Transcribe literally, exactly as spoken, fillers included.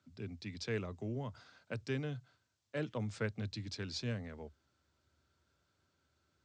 den digitale agora, at denne altomfattende digitalisering af vores